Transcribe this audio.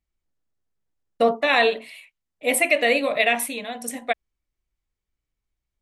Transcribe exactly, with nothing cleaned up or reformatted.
Total, ese que te digo era así, ¿no? Entonces,